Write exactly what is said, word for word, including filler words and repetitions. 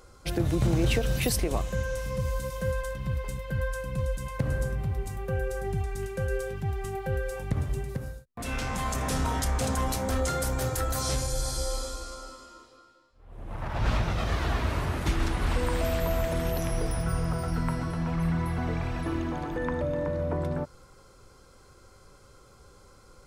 Каждый будний вечер счастливо.